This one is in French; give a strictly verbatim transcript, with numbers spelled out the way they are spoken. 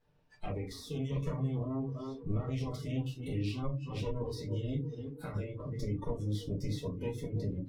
avec Sonia Carnero, Marie Gentric et Jean Jean Rosséguier, à réécouter comme vous souhaitez sur B F M T V.